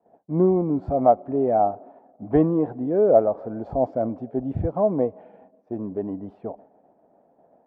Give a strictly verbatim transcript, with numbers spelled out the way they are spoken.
Nous, nous sommes appelés à bénir Dieu. Alors le sens est un petit peu différent, mais c'est une bénédiction